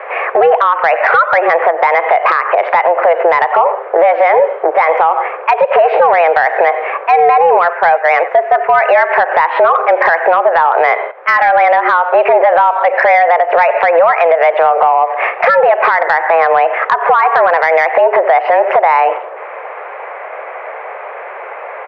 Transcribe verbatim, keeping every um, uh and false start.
We offer a comprehensive benefit package that includes medical, vision, dental, educational reimbursement, and many more programs to support your professional and personal development. At Orlando Health, you can develop the career that is right for your individual goals. Come be a part of our family. Apply for one of our nursing positions today.